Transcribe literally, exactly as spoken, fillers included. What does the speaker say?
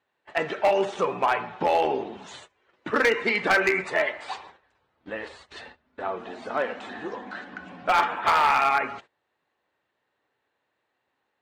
And also my balls. Prithee delete it, lest thou desire to look. Ha ha!